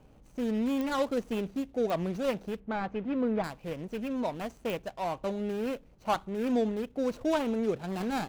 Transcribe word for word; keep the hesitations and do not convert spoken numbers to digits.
ซีนงี่เง่าคือซีนที่กูกับมึงช่วยกันคิดมาซีนที่มึงอยากเห็นซีนที่มึงบอกแมสเสจจะออกตรงนี้ช็อตนี้มุมนี้กูช่วยมึงอยู่ทั้งนั้นน่ะ